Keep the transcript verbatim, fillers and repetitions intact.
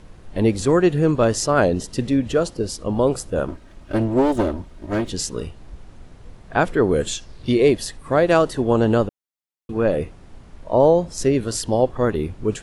and exhorted him by signs to do justice amongst them, and rule them righteously. After which the apes cried out to one another way, all save a small party which